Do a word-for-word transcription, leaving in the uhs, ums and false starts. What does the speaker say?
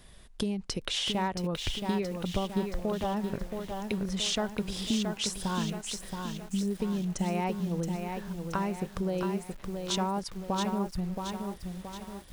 gigantic shadow appeared above the poor diver. It was a shark of huge size, moving in diagonally, eyes ablaze, jaws wide open.